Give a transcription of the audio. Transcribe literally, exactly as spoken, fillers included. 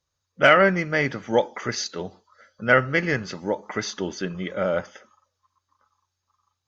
They are only made of rock crystal, and there are millions of rock crystals in the earth.